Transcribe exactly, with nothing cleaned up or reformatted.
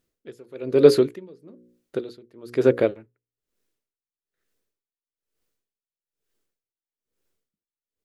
Esos fueron de los últimos, ¿no? De los últimos que sacaron.